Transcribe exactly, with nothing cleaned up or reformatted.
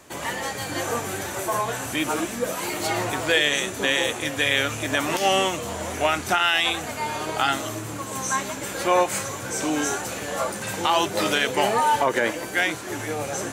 People, if the, the, in the in the moon one time and soft to out to the bone. Okay. Okay.